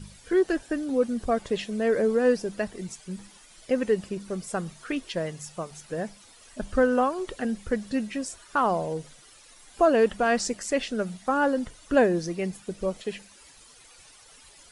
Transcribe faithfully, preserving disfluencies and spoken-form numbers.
Through the thin wooden partition there arose at that instant, evidently from some creature ensconced there, a prolonged and prodigious howl, followed by a succession of violent blows against the partition.